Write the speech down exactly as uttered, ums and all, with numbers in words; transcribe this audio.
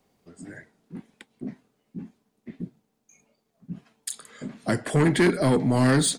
I pointed out Mars